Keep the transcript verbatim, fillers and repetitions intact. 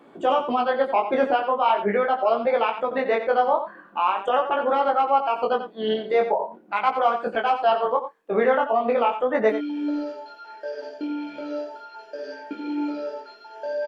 চলো তোমাদেরকে সবকিছু শেয়ার করবো, আর ভিডিওটা প্রথম থেকে লাস্ট অবধি দেখতে থাকো। আর চড়ক কাঠ ঘুরাও দেখাবো, তার সাথে যে কাটা পুরা হচ্ছে সেটাও শেয়ার করবো। তো ভিডিওটা প্রথম থেকে লাস্ট অবধি দেখ।